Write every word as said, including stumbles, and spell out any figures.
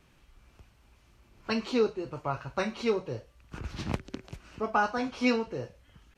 Thank you ទេប៉ាប៉ា Thank you ទេប៉ាប៉ា Thank you ទេ